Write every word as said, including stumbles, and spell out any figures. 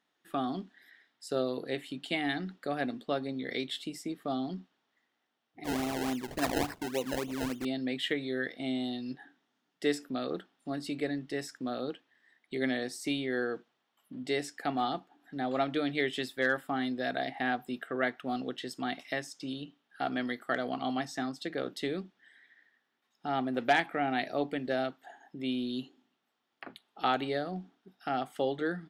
phone. So if you can, go ahead and plug in your H T C phone, and it's going to ask you what mode you want to be in. Make sure you're in disk mode. Once you get in disk mode, you're going to see your disk come up. Now what I'm doing here is just verifying that I have the correct one, which is my S D uh, memory card I want all my sounds to go to. Um, in the background, I opened up the audio uh, folder